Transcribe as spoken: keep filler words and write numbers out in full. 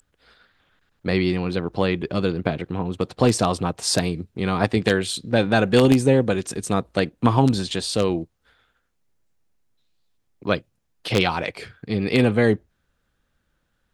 maybe anyone's ever played other than Patrick Mahomes, but the play style is not the same. You know, I think there's that, that ability's there, but it's it's not like Mahomes is just so like chaotic in, in a very